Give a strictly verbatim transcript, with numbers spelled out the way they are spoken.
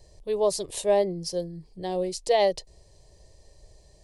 We wasn't friends, and now he's dead.